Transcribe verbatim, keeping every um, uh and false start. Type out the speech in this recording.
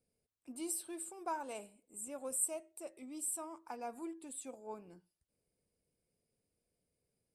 dix rue Font-Barlet, zéro sept, huit cents à La Voulte-sur-Rhône